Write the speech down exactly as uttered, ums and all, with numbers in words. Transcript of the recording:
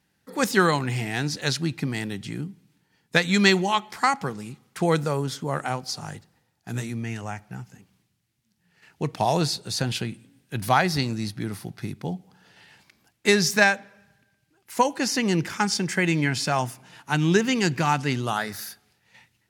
Work with your own hands as we commanded you, that you may walk properly toward those who are outside, and that you may lack nothing. What Paul is essentially advising these beautiful people is that focusing and concentrating yourself on living a godly life